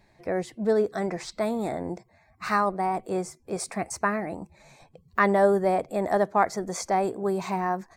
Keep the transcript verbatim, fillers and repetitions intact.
really understand how that is, is transpiring. I know that in other parts of the state we have